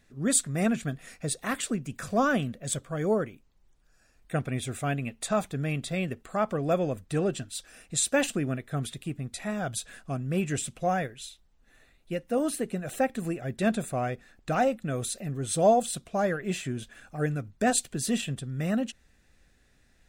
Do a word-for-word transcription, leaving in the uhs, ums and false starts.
Risk management has actually declined as a priority. Companies are finding it tough to maintain the proper level of diligence, especially when it comes to keeping tabs on major suppliers. Yet those that can effectively identify, diagnose, and resolve supplier issues are in the best position to manage